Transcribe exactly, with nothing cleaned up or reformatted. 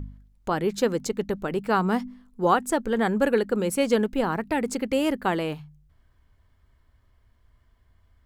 பரீட்சை வச்சுக்கிட்டு படிக்காம வாட்ஸ்அப்ல நண்பர்களுக்கு மெசேஜ் அனுப்பி அரட்டை அடிச்சுக்கிட்டே இருக்காளே.